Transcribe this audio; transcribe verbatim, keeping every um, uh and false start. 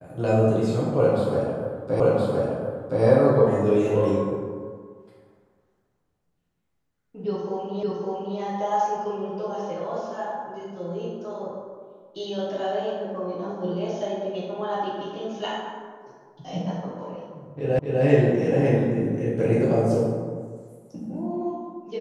La nutrición por el suelo, por el suelo, pero comiendo bien rico. Yo comía, yo comía cada cinco minutos gaseosa, de todito, y otra vez me comí una hamburguesa y tenía como la pipita inflada de tanto comer. Era, eras el, eras el, el, el perrito panzón. Uh, yo